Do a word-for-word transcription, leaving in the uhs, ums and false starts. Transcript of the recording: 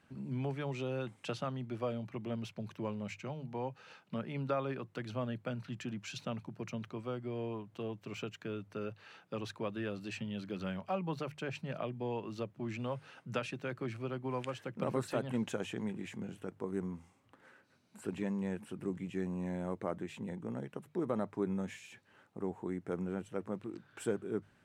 Mówią, że czasami bywają problemy z punktualnością, bo no, im dalej od tak zwanej pętli, czyli przystanku początkowego, to troszeczkę te rozkłady jazdy się nie zgadzają. Albo za wcześnie, albo za późno. Da się to jakoś wyregulować tak no, w ostatnim czasie mieliśmy, że tak powiem, codziennie, co drugi dzień opady śniegu, no i to wpływa na płynność ruchu i pewne rzeczy, tak powiem, prze,